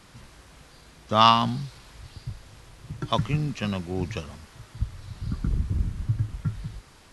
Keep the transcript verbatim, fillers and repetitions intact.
ताम अकिंचन गोचरम।